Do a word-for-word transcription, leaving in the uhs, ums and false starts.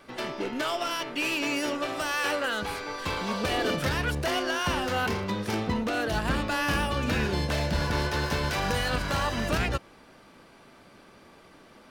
with no idea of violence. You better try to stay alive, but how about you? Better stop and think.